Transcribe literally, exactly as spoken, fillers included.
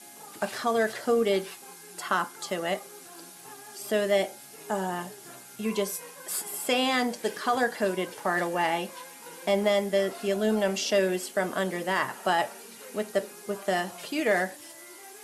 a color-coded top to it so that uh, you just sand the color-coded part away, and then the, the aluminum shows from under that. But with the with the pewter,